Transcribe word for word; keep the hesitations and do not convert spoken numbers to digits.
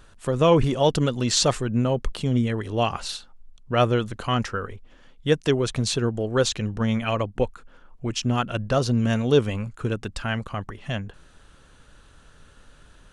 For though he ultimately suffered no pecuniary loss, rather the contrary, yet there was considerable risk in bringing out a book which not a dozen men living could at the time comprehend.